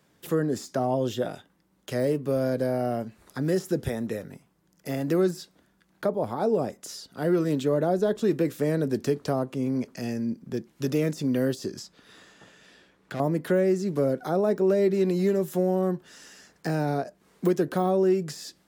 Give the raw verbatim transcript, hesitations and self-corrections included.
for nostalgia, okay? But uh, I missed the pandemic. And there was a couple of highlights I really enjoyed. I was actually a big fan of the TikToking and the, the dancing nurses. Call me crazy, but I like a lady in a uniform uh, with her colleagues